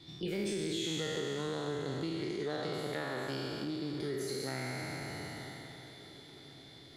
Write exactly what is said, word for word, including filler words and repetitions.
Eventually, Schuberto will no longer complete with erotic photography, leading to its decline.